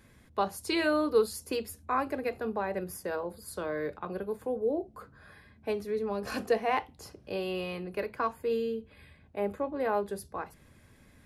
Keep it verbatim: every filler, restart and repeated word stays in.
But still, those tips aren't gonna get them by themselves, so I'm gonna go for a walk, hence the reason why I got the hat, and get a coffee, and probably I'll just buy